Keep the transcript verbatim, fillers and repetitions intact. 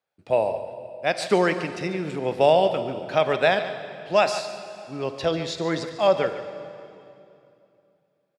Paul. That story continues to evolve, and we will cover that. Plus, we will tell you stories of other